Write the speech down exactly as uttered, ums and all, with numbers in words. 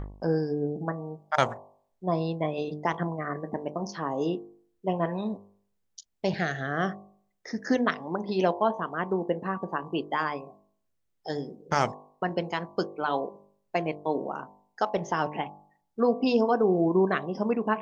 เออมันครับในในการทำงานมันจำเป็นต้องใช้ดังนั้นไปหาคือคือหนังบางทีเราก็สามารถดูเป็นภาคภาษาอังกฤษได้เออครับมันเป็นการฝึกเราไปในตัวก็เป็นซาวด์แทร็กลูกพี่เขาก็ดูดูหนังนี่เขาไม่ดูภาค